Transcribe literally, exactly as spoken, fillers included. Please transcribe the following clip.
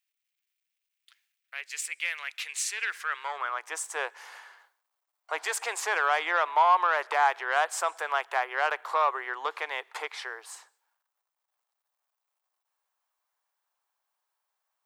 Right? Just again, like consider for a moment, like just to, like just consider, right? You're a mom or a dad, you're at something like that, you're at a club or you're looking at pictures.